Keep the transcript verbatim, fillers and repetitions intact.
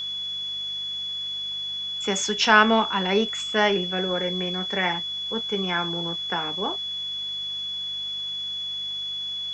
Se associamo alla x il valore meno tre, otteniamo un ottavo.